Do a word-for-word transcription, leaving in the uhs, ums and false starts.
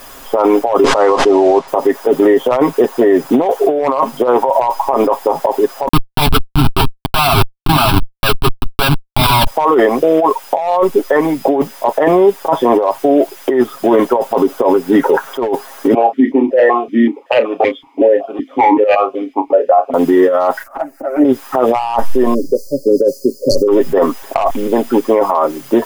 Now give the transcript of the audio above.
Section forty-five of the Road Traffic Regulation, it says no owner, driver or conductor of a public following hold on to any goods of any passenger who is going to a public service vehicle. So, you know, we can tell these animals where to the two-wheelers and stuff like that, and they are constantly harassing the passengers to travel with them, uh, even putting a hand. This